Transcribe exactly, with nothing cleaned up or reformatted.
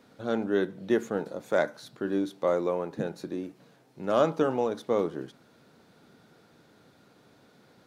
one hundred different effects produced by low-intensity non-thermal exposures.